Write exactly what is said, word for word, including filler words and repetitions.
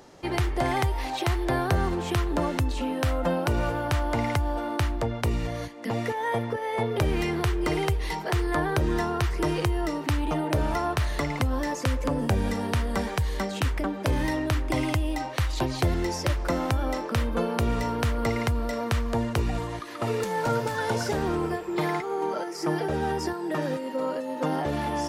Giữa dòng đời vội vã